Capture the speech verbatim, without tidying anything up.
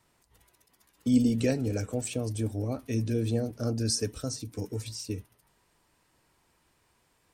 Il y gagne la confiance du roi et devient un de ses principaux officiers.